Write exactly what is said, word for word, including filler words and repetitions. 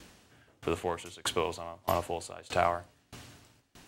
for the forces exposed on a, on a full-size tower.